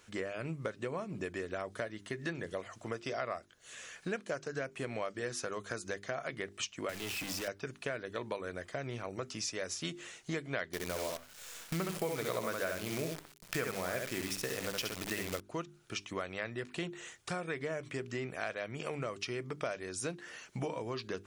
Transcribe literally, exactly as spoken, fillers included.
گەیان بەردەوام دەبێت لە هاوکاریکردن لەگەڵ حکوومەتی عێراق. لەم کاتەدا پێم وابێ سەرۆک هەست دەکا ئەگەر پشتیوانیەکی زیاتر بکە لەگەڵ بەڵێنەکانی هەڵمەتی سیاسی یەک ناگرنەوە. من خۆم لەگەڵ ئەمەدانیم و پێم وایە پێویستە ئێمە چەت بدەین بە کورد، پشتیوانیان لێ بکەین تا ڕێگایان پێ بدەین ئارامی ئەو ناوچەیە بپارێزن، بۆ ئەوەش دەت